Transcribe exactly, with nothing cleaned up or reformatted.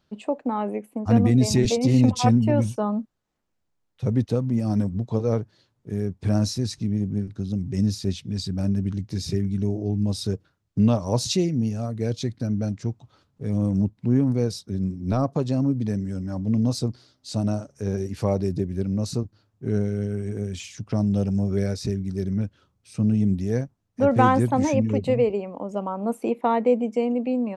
Çok naziksin Hani canım beni benim. Beni seçtiğin için bu güz- şımartıyorsun. tabii tabii yani bu kadar e, prenses gibi bir kızın beni seçmesi, benimle birlikte sevgili olması, bunlar az şey mi ya? Gerçekten ben çok e, mutluyum ve s- e, ne yapacağımı bilemiyorum. Ya bunu nasıl sana e, ifade edebilirim? Nasıl e, şükranlarımı veya sevgilerimi sunayım diye Dur ben epeydir sana ipucu düşünüyordum. vereyim o zaman. Nasıl ifade edeceğini bilmiyorsun.